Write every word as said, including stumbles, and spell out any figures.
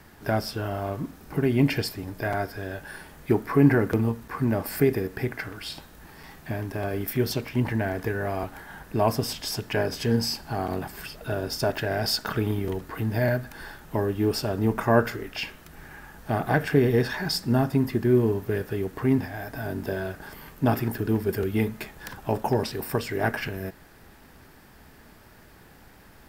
That's uh, pretty interesting that uh, your printer going to print out faded pictures. And uh, if you search internet, there are lots of suggestions uh, uh, such as clean your printhead or use a new cartridge. Uh, actually, it has nothing to do with your printhead and uh, nothing to do with your ink. Of course, your first reaction